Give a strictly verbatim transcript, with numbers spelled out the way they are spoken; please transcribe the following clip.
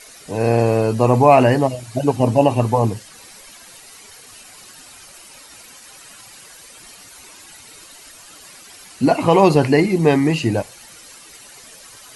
آه، ضربوه على عينه، قالوا خربانه خربانه. لا خلاص هتلاقيه م- مشي لا.